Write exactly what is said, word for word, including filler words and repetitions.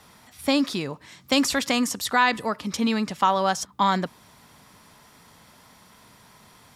Thank you. Thanks for staying subscribed or continuing to follow us on the